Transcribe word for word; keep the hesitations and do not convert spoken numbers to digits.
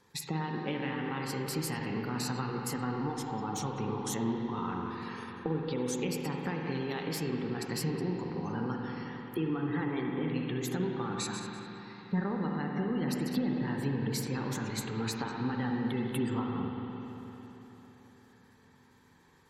Stan eräänlaisen sisaren kanssa vallitsevan Moskovan sopimuksen mukaan oikeus estää taiteilijaa esiintymästä sen ulkopuolella ilman hänen erityistä lupaansa. Ja rouva päätti lujasti kieltää viulistia osallistumasta Madame de Duval.